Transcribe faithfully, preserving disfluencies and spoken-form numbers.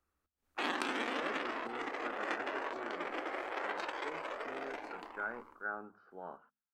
Giant ground sloth.